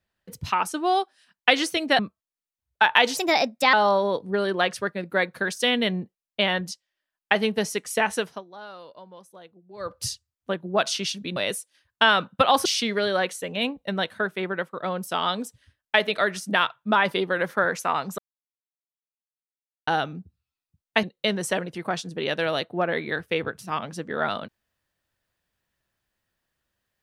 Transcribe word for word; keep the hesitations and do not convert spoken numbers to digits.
it's possible. I just think that I just think that Adele really likes working with Greg Kurstin, and and I think the success of Hello almost like warped like what she should be ways. Um, but also she really likes singing, and like her favorite of her own songs, I think, are just not my favorite of her songs. Um, and in the seventy-three questions video, they're like, what are your favorite songs of your own?